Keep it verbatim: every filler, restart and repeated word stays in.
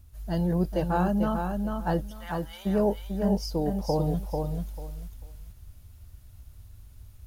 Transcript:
En luterana altlernejo en Sopron.